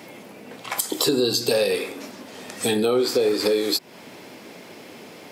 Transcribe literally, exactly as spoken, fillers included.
To this day, in those days, I used